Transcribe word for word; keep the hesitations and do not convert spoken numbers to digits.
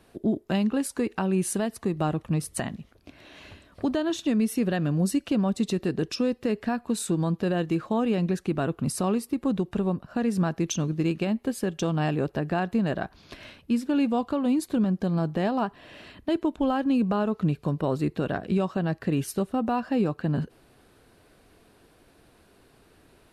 u engleskoj, ali i svetskoj baroknoj sceni. U današnjoj emisiji Vreme muzike moći ćete da čujete kako su Monteverdi hor i engleski barokni solisti pod upravom harizmatičnog dirigenta Sir Johna Eliota Gardinera izveli vokalno-instrumentalna dela najpopularnijih baroknih kompozitora Johana Kristofa Baha i Johana